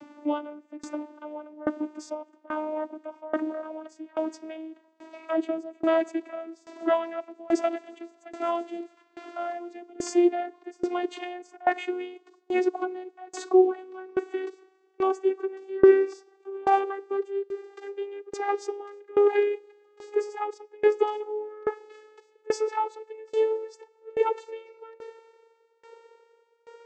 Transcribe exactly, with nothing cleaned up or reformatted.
I wanna fix it, I wanna work with the software, I wanna work with the hardware, I wanna see how it's made. And I chose informatics because growing up, I've always had an interest in technology. And I was able to see that this is my chance to actually use equipment at school and learn with it. Most of the equipment here is out of my budget, and being able to have someone go, hey, this is how something is done, or this is how something is used, really helps me learn.